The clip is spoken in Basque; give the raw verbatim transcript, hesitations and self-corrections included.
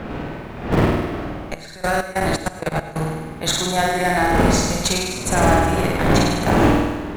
Ezkerraldean estazioa du, eskuinaldean aldiz etxebizitza bati atxikita.